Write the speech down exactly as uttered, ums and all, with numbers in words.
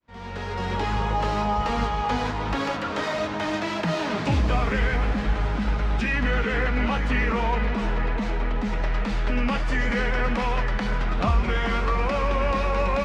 Mattiremo